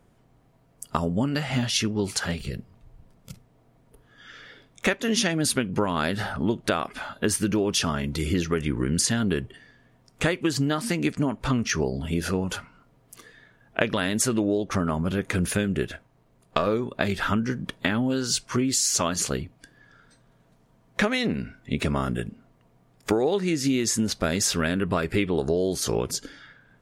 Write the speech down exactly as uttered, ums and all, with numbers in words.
I wonder how she will take it. Captain Seamus McBride looked up as the door chime to his ready room sounded. Kate was nothing if not punctual, he thought. A glance at the wall chronometer confirmed it. Oh, eight hundred hours precisely. "Come in," he commanded. For all his years in space, surrounded by people of all sorts,